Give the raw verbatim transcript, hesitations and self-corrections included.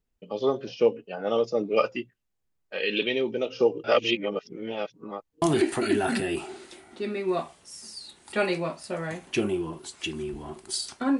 خاصة في الشغل. يعني أنا مثلا دلوقتي اللي بيني وبينك شغل أمشي جنب ما ما I'm pretty lucky. Jimmy Watts. Johnny Watts, sorry. Johnny Watts, Jimmy Watts. I'm